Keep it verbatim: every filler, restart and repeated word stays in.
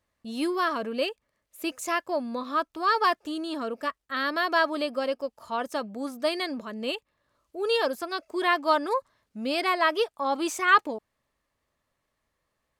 युवाहरूले शिक्षाको महत्त्व वा तिनीहरूका आमाबाबुले गरेको खर्च बुझ्दैनन् भन्ने उनीहरूसँग कुरा गर्नु मेरा लागि अभिशाप हो।